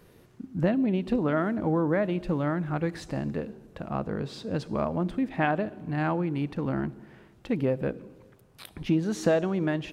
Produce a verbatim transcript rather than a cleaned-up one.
Then we need to learn, or we're ready to learn, how to extend it to others as well. Once we've had it, now we need to learn to give it. Jesus said, and we mentioned